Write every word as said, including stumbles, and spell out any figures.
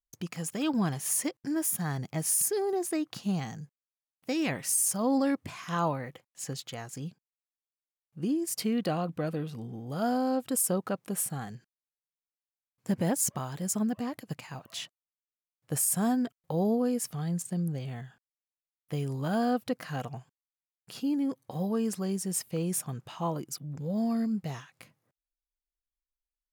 because they want to sit in the sun as soon as they can. They are solar powered, says Jazzy. These two dog brothers love to soak up the sun. The best spot is on the back of the couch. The sun always finds them there. They love to cuddle. Keanu always lays his face on Polly's warm back.